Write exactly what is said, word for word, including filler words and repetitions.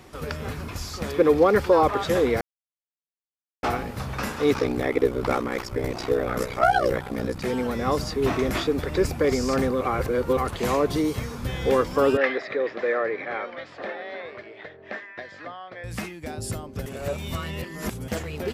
It's been a wonderful opportunity. Anything negative about my experience here, and I would highly recommend it to anyone else who would be interested in participating in learning a little, uh, a little archaeology or furthering the skills that they already have.